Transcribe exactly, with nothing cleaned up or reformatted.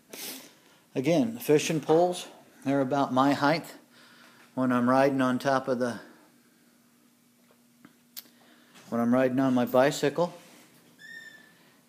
Again, fishing poles, they're about my height when I'm riding on top of the, when I'm riding on my bicycle.